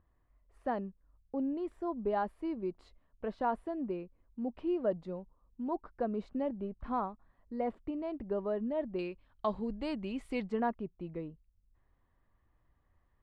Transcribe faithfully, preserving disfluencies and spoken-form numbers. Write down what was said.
ਸੰਨ ਉੱਨੀ ਸੌ ਬਿਆਸੀ ਵਿੱਚ ਪ੍ਰਸ਼ਾਸਨ ਦੇ ਮੁਖੀ ਵਜੋਂ ਮੁੱਖ ਕਮਿਸ਼ਨਰ ਦੀ ਥਾਂ ਲੈਫਟੀਨੈਂਟ ਗਵਰਨਰ ਦੇ ਅਹੁਦੇ ਦੀ ਸਿਰਜਣਾ ਕੀਤੀ ਗਈ।